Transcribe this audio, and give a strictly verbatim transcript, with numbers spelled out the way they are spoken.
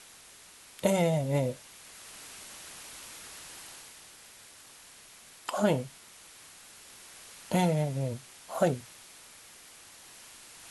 ええ、ええ、はい。ええ、ええ、はい。